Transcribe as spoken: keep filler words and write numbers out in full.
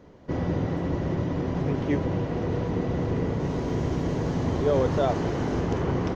Thank you. Yo, what's up?